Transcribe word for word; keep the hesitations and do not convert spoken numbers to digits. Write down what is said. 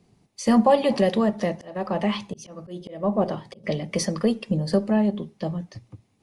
See on paljudele toetajatele väga tähtis ja ka kõigile vabatahtlikele, kes on kõik minu sõbrad ja tuttavad.